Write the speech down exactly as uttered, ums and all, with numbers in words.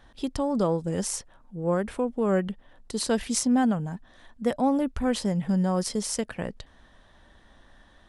He told all this, word for word, to Sophismenona, the only person who knows his secret.